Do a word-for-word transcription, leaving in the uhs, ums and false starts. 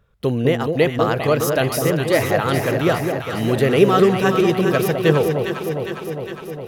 تم نے اپنے پارکور اسٹنٹ سے مجھے حیران کر دیا۔ مجھے نہیں معلوم تھا کہ یہ تم کر سکتے ہو۔